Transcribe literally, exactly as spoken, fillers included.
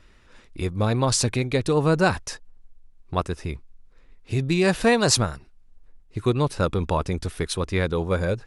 "If my master can get over that," muttered he, "he'd be a famous man." He could not help imparting to Fix what he had overheard.